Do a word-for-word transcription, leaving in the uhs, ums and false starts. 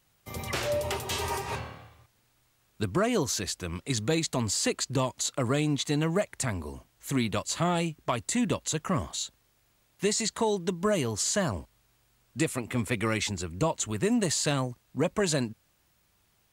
The Braille system is based on six dots arranged in a rectangle, three dots high by two dots across. This is called the Braille cell. Different configurations of dots within this cell represent